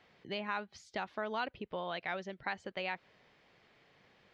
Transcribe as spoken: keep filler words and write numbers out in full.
they have stuff for a lot of people. Like I was impressed that they actually